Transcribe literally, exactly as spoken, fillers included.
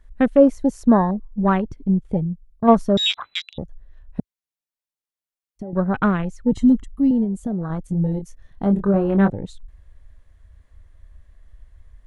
Her face was small, white, and thin. Also, so were her eyes, which looked green in some lights and moods, and gray in others.